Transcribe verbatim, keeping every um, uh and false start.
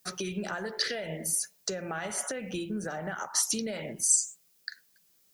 Gegen alle Trends, der Meister gegen seine Abstinenz.